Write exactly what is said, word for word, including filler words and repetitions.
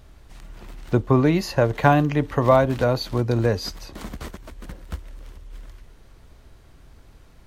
The police have kindly provided us with a list.